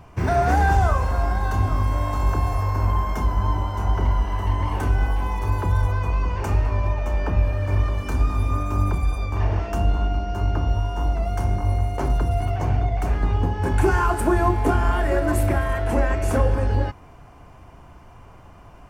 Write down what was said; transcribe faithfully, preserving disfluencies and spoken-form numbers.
Clouds will part and the sky cracks open.